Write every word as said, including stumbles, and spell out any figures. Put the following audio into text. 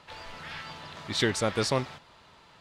You sure it's not this one?